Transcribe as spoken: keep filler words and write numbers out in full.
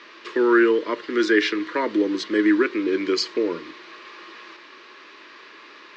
Tutorial optimization problems may be written in this form.